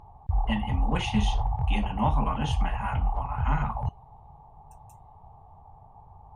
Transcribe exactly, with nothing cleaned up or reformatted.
En emoasjes geane nochal ris mei harren oan 'e haal.